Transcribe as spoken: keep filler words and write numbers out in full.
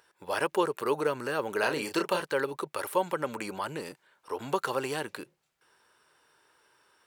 வரப்போற புரோகிராம்ல அவங்களால எதிர்பார்த்த அளவுக்கு பெர்ஃபார்ம் பண்ண முடியுமான்னு ரொம்ப கவலையா இருக்கு.